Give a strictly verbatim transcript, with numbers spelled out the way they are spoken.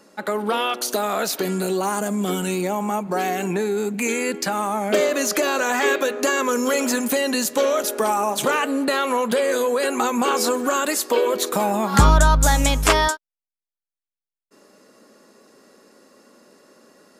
Like a rock star, spend a lot of money on my brand new guitar. Baby's got a habit, diamond rings and Fendi sports bras. Riding down Rodeo in my Maserati sports car. Hold up, let me tell